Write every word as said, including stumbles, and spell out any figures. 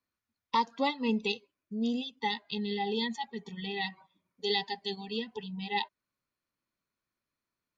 Actualmente milita en el Alianza Petrolera de la Categoría Primera A.